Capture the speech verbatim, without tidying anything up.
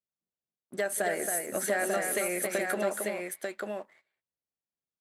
Ya sabes, o sea, no sé, estoy como, estoy como